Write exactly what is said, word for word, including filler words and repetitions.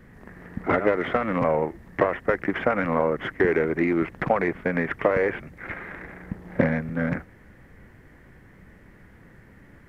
I got a son-in-law, prospective son-in-law that's scared of it. He was twentieth in his class, and, and uh,